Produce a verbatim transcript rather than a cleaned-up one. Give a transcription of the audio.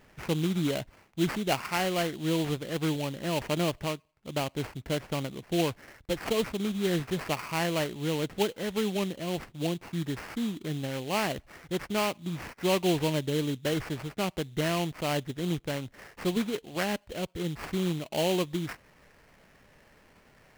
from media, we see the highlight reels of everyone else. I know I've talked about this and touched on it before, but social media is just a highlight reel. It's what everyone else wants you to see in their life. It's not the struggles on a daily basis. It's not the downsides of anything. So we get wrapped up in seeing all of these